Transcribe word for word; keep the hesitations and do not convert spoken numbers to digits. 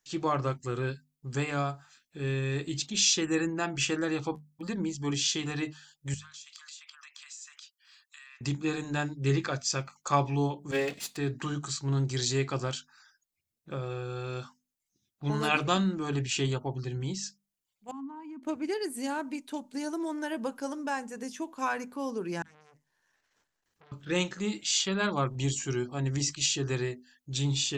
içki bardakları veya e, içki şişelerinden bir şeyler yapabilir miyiz? Böyle şişeleri güzel şekilli şekilde kessek, diplerinden delik açsak, kablo ve işte duyu kısmının gireceği kadar e, Olabilir. bunlardan böyle bir şey yapabilir miyiz? Vallahi yapabiliriz ya. Bir toplayalım onlara bakalım bence de çok harika olur yani. Renkli şişeler var bir sürü. Hani viski şişeleri, cin şişeleri.